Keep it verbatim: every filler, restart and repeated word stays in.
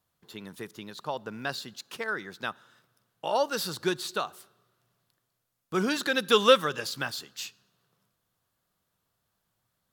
fourteen and fifteen. It's called the message carriers. Now, all this is good stuff. But who's going to deliver this message?